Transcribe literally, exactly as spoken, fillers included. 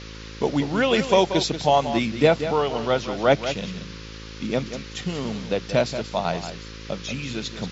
But we really focus upon the death, burial, and resurrection, the empty tomb that testifies of Jesus'